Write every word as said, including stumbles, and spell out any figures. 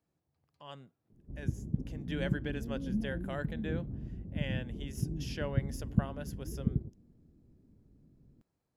on as can do every bit as much as Derek Carr can do, and he's showing some promise with some